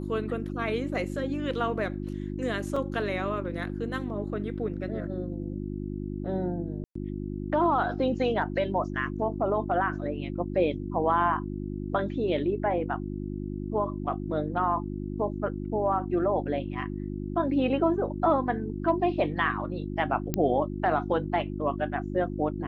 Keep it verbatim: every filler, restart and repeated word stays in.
คนคนไทยใส่เสื้อยืด เราแบบเหงื่อโซกกันแล้วอะ แบบเนี้ย คือนั่งเมาท์คนญี่ปุ่นกันอือยู่ ม อืม ก็จริง ๆ อะเป็นหมดนะ พวกฝรั่งฝรั่ง อะไรเงี้ย ก็เป็น เพราะว่าบางทีอะลี่ไปแบบ พวกแบบเมืองนอก พวก ฝ พวกยุโรป อะไรอย่างเงี้ย บางทีลี่ก็รู้สึกว่า เออ มันก็ไม่เห็นหนาวนี่ แต่แบบ โอ้โฮ แต่ละคนแต่งตัวกันแบบเสื้อโคตรหนา